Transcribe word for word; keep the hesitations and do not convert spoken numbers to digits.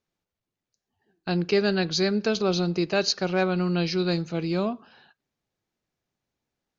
En queden exemptes les entitats que reben una ajuda inferior